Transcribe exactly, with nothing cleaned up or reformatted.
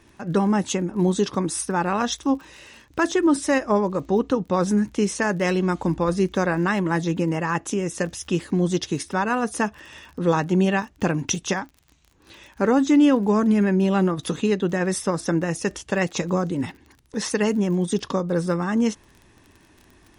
domaćem muzičkom stvaralaštvu, pa ćemo se ovoga puta upoznati sa delima kompozitora najmlađe generacije srpskih muzičkih stvaralaca Vladimira Trnčića. Rođen je u Gornjem Milanovcu hiljadu devetsto osamdeset treće. godine. Srednje muzičko obrazovanje